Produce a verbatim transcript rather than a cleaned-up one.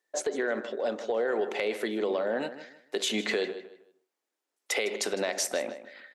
that your em- employer will pay for you to learn that you could take to the next thing.